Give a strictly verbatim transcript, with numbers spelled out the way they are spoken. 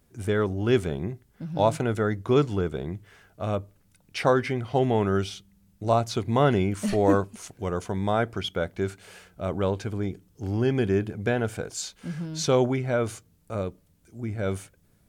their living, mm-hmm. often a very good living, uh, charging homeowners lots of money for f- what are, from my perspective, uh, relatively limited benefits. Mm-hmm. So we have uh, we have